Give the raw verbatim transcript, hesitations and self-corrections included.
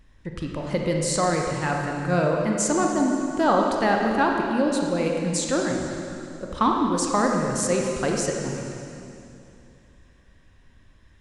The people had been sorry to have them go, and some of them felt that without the eels awake and stirring, the pond was hardly a safe place at night.